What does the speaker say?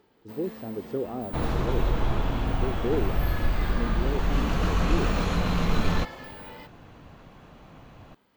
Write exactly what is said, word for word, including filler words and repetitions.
His voice sounded so odd. So very odd. I mean, the other time he